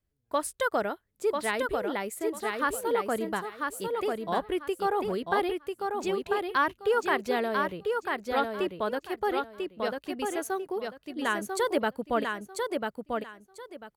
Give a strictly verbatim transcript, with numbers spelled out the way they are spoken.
କଷ୍ଟକର ଯେ driving licence ହାସଲ କରିବା ଏତେ ଅପ୍ରୀତିକର ହୋଇପାରେ ଯେଉଁଠି ଆର୍‌ଟିଓ କାର୍ଯ୍ୟାଳୟରେ ପ୍ରତି ପଦକ୍ଷେପରେ ବ୍ୟକ୍ତିବିଶେଷଙ୍କୁ ଲାଞ୍ଚ ଦେବାକୁ ପଡ଼େ।